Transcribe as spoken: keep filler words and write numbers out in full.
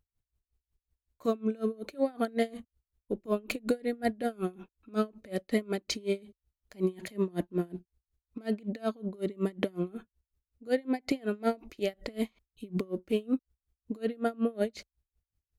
Kom lobo ki wokone opong ki godi madongo ma opete ma tye ka nyike mot mot ma gidoko godi madongo, godi matino ma opyete i bor piny, godi ma mwoc